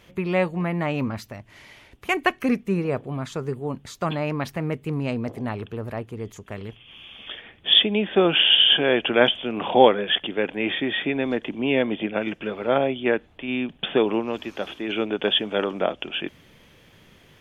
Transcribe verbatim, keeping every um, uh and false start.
επιλέγουμε να είμαστε. Ποια είναι τα κριτήρια που μας οδηγούν στο να είμαστε με τη μία ή με την άλλη πλευρά, κύριε Τσουκαλή? Συνήθως, τουλάχιστον χώρες, κυβερνήσεις είναι με τη μία με την άλλη πλευρά γιατί θεωρούν ότι ταυτίζονται τα συμφέροντά τους.